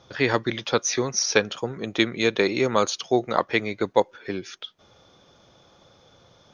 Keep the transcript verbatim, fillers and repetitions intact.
Rehabilitationszentrum, in dem ihr der ehemals drogenabhängige Bob hilft.